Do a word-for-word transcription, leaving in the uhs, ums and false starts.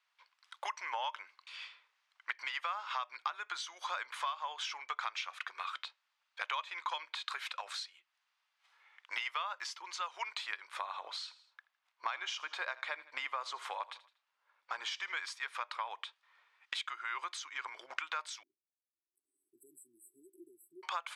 Guten Morgen. Mit Neva haben alle Besucher im Pfarrhaus schon Bekanntschaft gemacht. Wer dorthin kommt, trifft auf sie. Neva ist unser Hund hier im Pfarrhaus. Meine Schritte erkennt Neva sofort. Meine Stimme ist ihr vertraut. Ich gehöre zu ihrem Rudel dazu. Schnuppert